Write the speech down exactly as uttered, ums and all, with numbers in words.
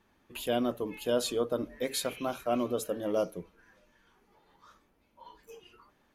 πια να τον πιάσει όταν έξαφνα χάνοντας τα μυαλά του